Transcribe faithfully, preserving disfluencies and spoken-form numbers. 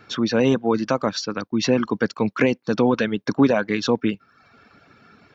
suisa e-poodi tagastada, kui selgub, et konkreetne toode mitte kuidagi ei sobi.